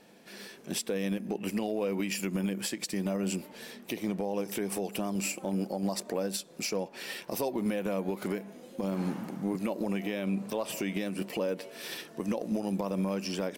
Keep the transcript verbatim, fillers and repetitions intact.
and stay in it, but there's no way we should have been in it with sixteen errors and kicking the ball out three or four times on, on last plays. So I thought we made our work of it. Um, we've not won a game. The last three games we've played, we've not won them by the margins I